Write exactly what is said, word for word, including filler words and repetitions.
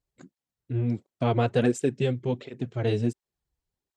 Mm, para matar este tiempo, ¿qué te parece?